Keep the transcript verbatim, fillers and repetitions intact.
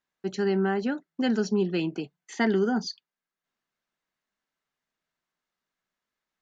ocho de mayo del dos mil veinte. Saludos.